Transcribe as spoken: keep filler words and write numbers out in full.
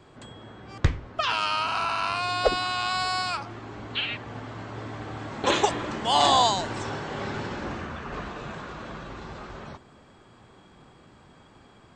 Balls!